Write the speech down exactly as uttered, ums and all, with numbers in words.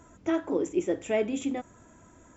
Tacos is a traditional